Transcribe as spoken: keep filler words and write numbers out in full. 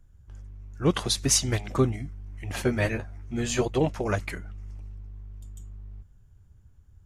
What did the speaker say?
L'autre spécimen connu, une femelle, mesure dont pour la queue.